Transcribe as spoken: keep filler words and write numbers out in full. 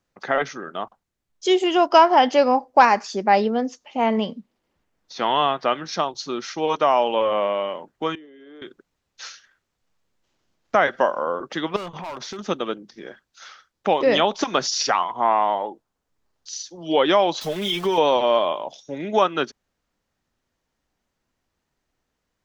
开始呢？继续就刚才这个话题吧，events planning。行啊，咱们上次说到了关于带本儿这个问号的身份的问题。不，你对，要这么想哈，我要从一个宏观的